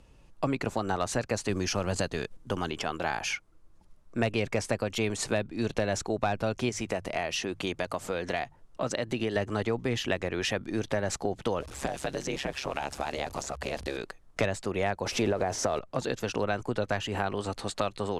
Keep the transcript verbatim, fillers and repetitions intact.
A mikrofonnál a szerkesztő műsorvezető Domanics András. Megérkeztek a James Webb űrteleszkóp által készített első képek a Földre. Az eddigi legnagyobb és legerősebb űrteleszkóptól felfedezések sorát várják a szakértők. Keresztúri Ákos csillagásszal, az Eötvös Loránd kutatási hálózathoz tartozó